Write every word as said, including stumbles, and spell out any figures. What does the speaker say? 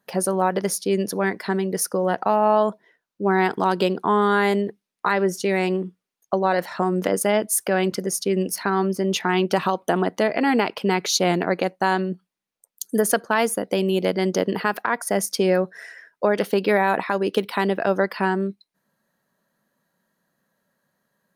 'cause a lot of the students weren't coming to school at all, weren't logging on. I was doing a lot of home visits, going to the students' homes and trying to help them with their internet connection or get them the supplies that they needed and didn't have access to, or to figure out how we could kind of overcome